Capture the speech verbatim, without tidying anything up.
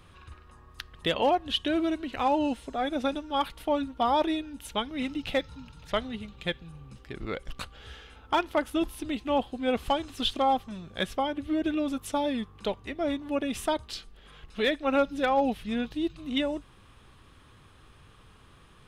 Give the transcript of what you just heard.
Der Orden stöberte mich auf und einer seiner machtvollen Warien zwang mich in die Ketten. Zwang mich in Ketten. Anfangs nutzte sie mich noch, um ihre Feinde zu strafen. Es war eine würdelose Zeit, doch immerhin wurde ich satt. Doch irgendwann hörten sie auf. Ihre Riten hier unten